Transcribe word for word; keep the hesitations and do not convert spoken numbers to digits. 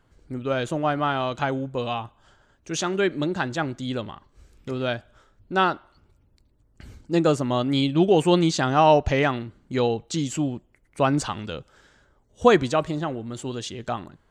对不对？送外卖啊，开 Uber 啊，就相对门槛降低了嘛，对不对？那那个什么，你如果说你想要培养有技术专长的，会比较偏向我们说的斜杠、欸，